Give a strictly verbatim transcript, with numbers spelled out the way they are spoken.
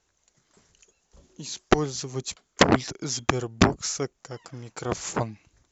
использовать пульт сбербокса как микрофон